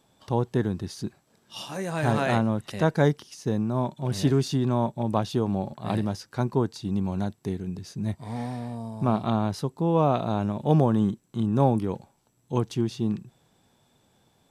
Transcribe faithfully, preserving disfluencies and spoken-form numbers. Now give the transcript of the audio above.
通ってるんです。はいはいはい、はい、あの北海汽線の印の場所もあります。観光地にもなっているんですね。あ、まあ、あそこはあの主に農業を中心